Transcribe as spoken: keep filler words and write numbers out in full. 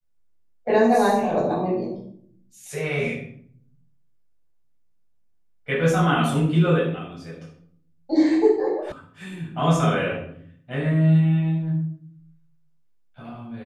Eran ganas, la verdad, muy bien. Sí. ¿Qué pesa más? Un kilo de... No, no es cierto. Vamos a ver. Eh, a ver.